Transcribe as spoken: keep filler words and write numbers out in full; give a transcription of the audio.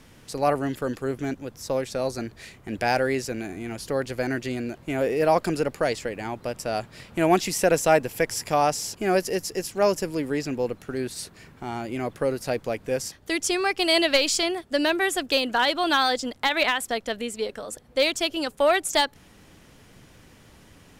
There's a lot of room for improvement with solar cells and, and batteries and, uh, you know, storage of energy, and, you know, it all comes at a price right now. But, uh, you know, once you set aside the fixed costs, you know, it's, it's, it's relatively reasonable to produce, uh, you know, a prototype like this. Through teamwork and innovation, the members have gained valuable knowledge in every aspect of these vehicles. They are taking a forward step